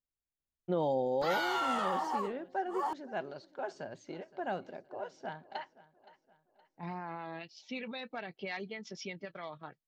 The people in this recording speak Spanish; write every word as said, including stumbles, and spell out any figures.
No, no sirve para depositar las cosas, sirve para otra cosa. Ah, sirve para que alguien se siente a trabajar.